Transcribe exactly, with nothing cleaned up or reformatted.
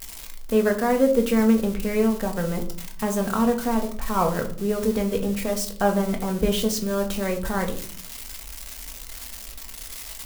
They regarded the German imperial government as an autocratic power wielded in the interest of an ambitious military party.